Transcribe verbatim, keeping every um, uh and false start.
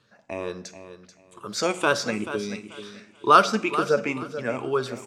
And I'm so fascinated, largely because I've been, you know, always